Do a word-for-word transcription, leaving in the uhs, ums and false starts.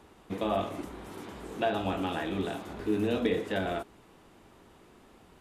ก็ได้รางวัลมาหลายรุ่นแล้วคือเนื้อเบสจะ